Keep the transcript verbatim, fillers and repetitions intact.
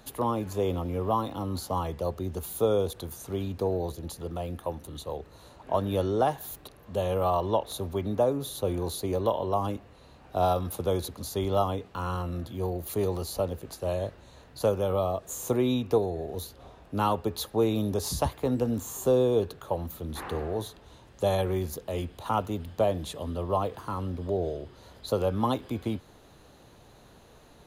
strides in, on your right-hand side, there'll be the first of three doors into the main conference hall. On your left, there are lots of windows, so you'll see a lot of light um, for those who can see light, and you'll feel the sun if it's there. So there are three doors. Now, between the second and third conference doors, there is a padded bench on the right-hand wall. So there might be people